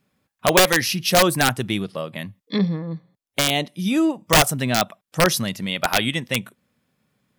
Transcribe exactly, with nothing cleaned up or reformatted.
However, she chose not to be with Logan. Mm-hmm. And you brought something up personally to me about how you didn't think